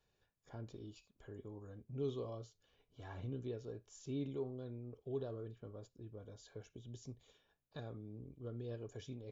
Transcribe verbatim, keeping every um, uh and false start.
kannte ich Perry-Oren nur so aus, ja, hin und wieder so Erzählungen oder aber wenn ich mal was über das Hörspiel so ein bisschen ähm, über mehrere verschiedene